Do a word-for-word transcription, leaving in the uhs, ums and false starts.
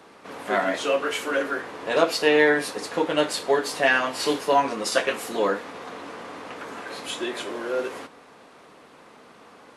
Alright. Sawbrush forever. And upstairs, it's Coconut Sports Town, Silk Thongs on the second floor. Some steaks while we're at it.